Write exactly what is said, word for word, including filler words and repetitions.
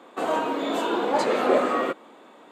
Take care.